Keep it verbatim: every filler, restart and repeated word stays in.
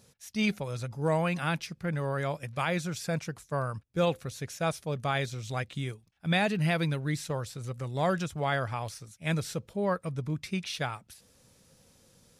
Stifel is a growing entrepreneurial, advisor-centric firm built for successful advisors like you. Imagine having the resources of the largest wirehouses and the support of the boutique shops.